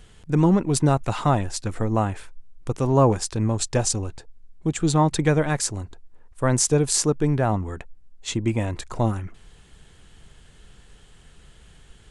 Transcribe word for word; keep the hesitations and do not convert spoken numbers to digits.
The moment was not the highest of her life, but the lowest and most desolate, which was altogether excellent, for instead of slipping downward, she began to climb.